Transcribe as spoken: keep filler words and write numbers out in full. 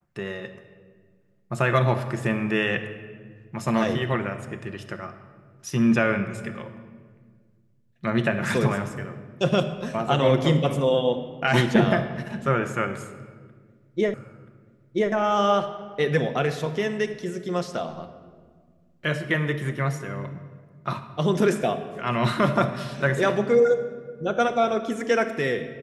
で、まあ、最後の方伏線で、まあ、そのキーはい。ホルダーつけてる人が死んじゃうんですけど、まあ、みたいなのかそうです。と思いますけど、まあそこの、あの、金髪のあ 兄ちゃん。そうです、そうです。いや、いやー、え、でもあれ初見で気づきました？え、初見で気づきましたよ。あ、あ、本当ですか？あのなんかいや、僕、なかなかあの気づけなくて、